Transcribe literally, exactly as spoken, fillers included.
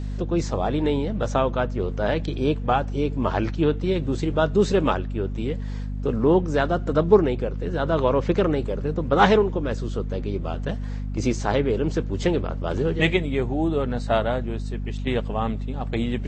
तो कोई सवाल ही नहीं है। बसा औकात ये होता है कि एक बात एक महल की होती है, एक दूसरी बात दूसरे महल की होती है, तो लोग ज्यादा तदब्बुर नहीं करते, ज्यादा गौर व फिक्र नहीं करते, तो बज़ाहिर उनको महसूस होता है कि ये बात है, किसी साहिब इल्म से पूछेंगे बात वाज़ेह हो जाएगी। लेकिन यहूद और नसारा जो इससे पिछली अक़वाम थी, आप कहिए